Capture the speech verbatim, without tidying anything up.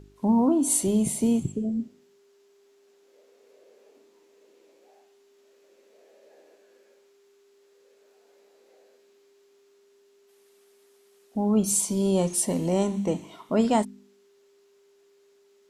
Uy, sí, sí, sí. Uy, sí, excelente. Oiga,